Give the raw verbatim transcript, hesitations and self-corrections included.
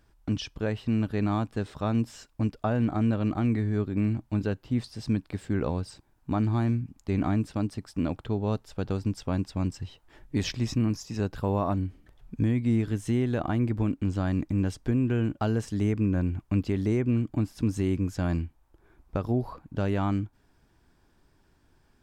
und sprechen Renate, Franz und allen anderen Angehörigen unser tiefstes Mitgefühl aus. Mannheim, den einundzwanzigsten Oktober zweitausendzweiundzwanzig. Wir schließen uns dieser Trauer an. Möge ihre Seele eingebunden sein in das Bündel alles Lebenden und ihr Leben uns zum Segen sein. Baruch Dayan.